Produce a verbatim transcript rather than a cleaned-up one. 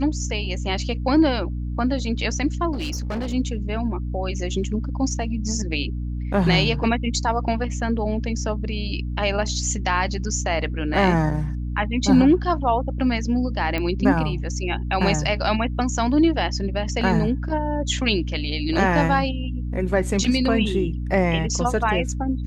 não sei, assim, acho que é quando, quando a gente, eu sempre falo isso, quando a gente vê uma coisa, a gente nunca consegue desver, uhum. né? E é como a gente estava conversando ontem sobre a elasticidade do cérebro, né? É. A gente uhum. nunca volta para o mesmo lugar, é muito não. incrível, assim, é uma, é. é uma expansão do universo, o universo ele é. nunca shrink, ele, ele nunca é. vai Ele vai sempre diminuir. expandir, é, ele com só certeza. vai expandir.